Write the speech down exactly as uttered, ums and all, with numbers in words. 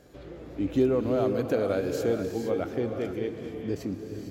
Y quiero nuevamente agradecer un poco a la gente que